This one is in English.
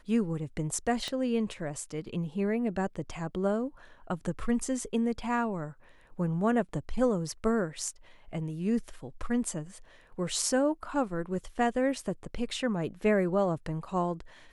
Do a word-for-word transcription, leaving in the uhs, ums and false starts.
You would have been specially interested in hearing about the tableau of the princes in the tower, when one of the pillows burst, and the youthful princes were so covered with feathers that the picture might very well have been called